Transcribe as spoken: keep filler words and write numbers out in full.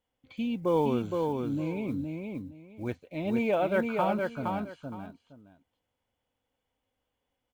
Tebow's, Tebow's name, name with any with other any consonant. Other consonant.